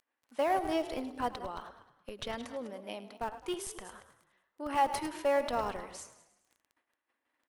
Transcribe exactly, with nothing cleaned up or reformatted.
There lived in Padua a gentleman named Baptista, who had two fair daughters.